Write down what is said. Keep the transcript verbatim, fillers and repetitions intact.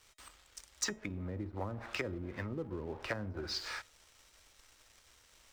Tippy met his wife Kelly in Liberal, Kansas.